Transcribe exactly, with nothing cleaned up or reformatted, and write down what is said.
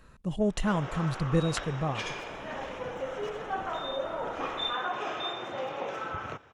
The whole town comes to bid us goodbye.